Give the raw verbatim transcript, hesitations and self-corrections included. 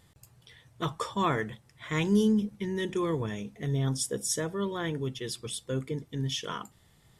A card hanging in the doorway announced that several languages were spoken in the shop.